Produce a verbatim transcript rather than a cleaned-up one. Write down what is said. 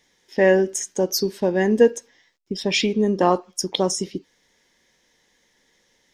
Feld dazu verwendet, die verschiedenen Daten zu klassifizieren.